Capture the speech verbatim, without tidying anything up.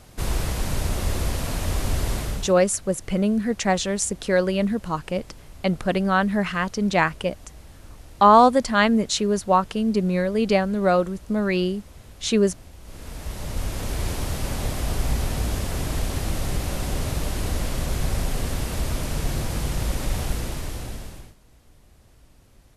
Joyce was pinning her treasures securely in her pocket and putting on her hat and jacket. All the time that she was walking demurely down the road with Marie, she was